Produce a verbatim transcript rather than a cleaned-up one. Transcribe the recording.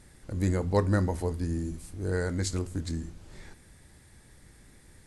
being a board member for the uh, National Fiji